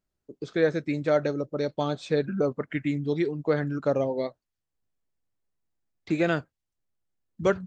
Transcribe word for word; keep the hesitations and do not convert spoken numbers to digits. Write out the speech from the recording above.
उसके जैसे तीन चार डेवलपर या पांच छह डेवलपर की टीम होगी, उनको हैंडल कर रहा होगा। ठीक है ना। बट